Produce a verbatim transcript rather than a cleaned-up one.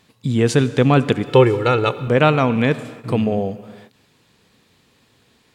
y es el tema del territorio, ¿verdad? La, ver a la UNED como